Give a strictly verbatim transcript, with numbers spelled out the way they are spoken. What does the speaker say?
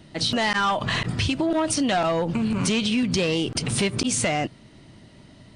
Now, people want to know, mm-hmm. did you date fifty Cent?